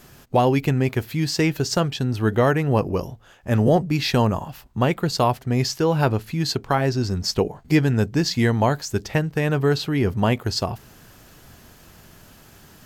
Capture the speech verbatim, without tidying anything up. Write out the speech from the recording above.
While we can make a few safe assumptions regarding what will and won't be shown off, Microsoft may still have a few surprises in store, given that this year marks the tenth anniversary of Microsoft.